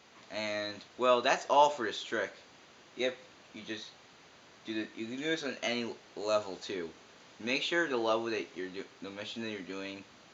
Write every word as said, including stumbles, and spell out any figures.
And well, that's all for this trick. Yep, you just do the, you can do this on any level too. Make sure the level that you're do, the mission that you're doing